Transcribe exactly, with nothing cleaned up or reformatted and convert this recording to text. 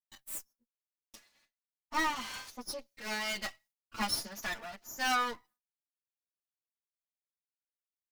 Ah, such a good question to start with. So,